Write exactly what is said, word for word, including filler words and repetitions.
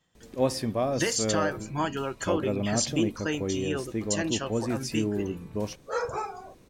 Osim vas, kao gradonačelnika koji je stigao na tu poziciju, došlo